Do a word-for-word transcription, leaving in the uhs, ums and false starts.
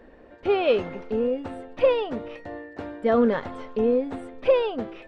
Pig is pink. Donut is pink.